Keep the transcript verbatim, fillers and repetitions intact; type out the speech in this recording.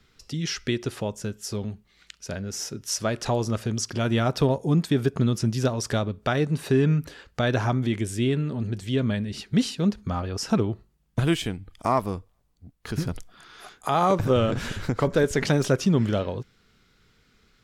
die späte Fortsetzung seines zweitausender Films Gladiator. Und wir widmen uns in dieser Ausgabe beiden Filmen. Beide haben wir gesehen und mit wir meine ich mich und Marius. Hallo. Hallöchen. Ave. Christian. Ave. Kommt da jetzt ein kleines Latinum wieder raus?